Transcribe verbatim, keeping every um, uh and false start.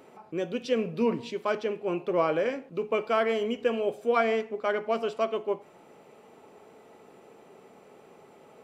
Ne ducem duri și facem controale, după care emitem o foaie cu care poate să-și facă copii.